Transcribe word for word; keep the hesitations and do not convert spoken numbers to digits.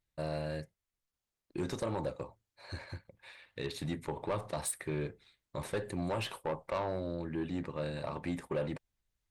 Euh, euh, Totalement d'accord. Et je te dis pourquoi, parce que, en fait, moi, je crois pas en le libre euh, arbitre ou la libre